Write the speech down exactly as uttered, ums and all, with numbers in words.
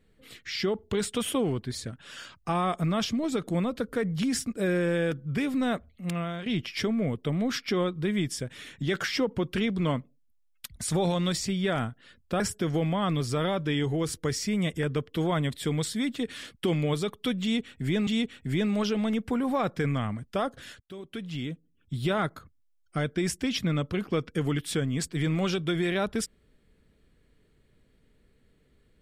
щоб пристосовуватися. А наш мозок, вона така дійсно, е, дивна річ. Чому? Тому що, дивіться, якщо потрібно свого носія вести в оману заради його спасіння і адаптування в цьому світі, то мозок тоді, він, він може маніпулювати нами, так? То тоді, як атеїстичний, наприклад, еволюціоніст, він може довіряти